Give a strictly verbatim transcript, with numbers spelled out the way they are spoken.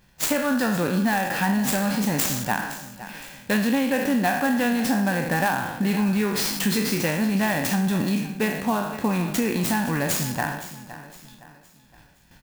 세 번 정도 인하할 가능성을 시사했습니다. 연준의 이 같은 낙관적인 전망에 따라 미국 뉴욕 주식시장은 이날 장중 이백 퍼센트 포인트 이상 올랐습니다.